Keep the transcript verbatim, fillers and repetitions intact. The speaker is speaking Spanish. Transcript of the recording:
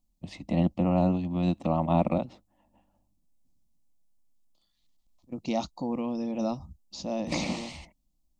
Pues si tienes el pelo largo, simplemente te lo amarras. Pero qué asco, bro, de verdad. O sea, eso.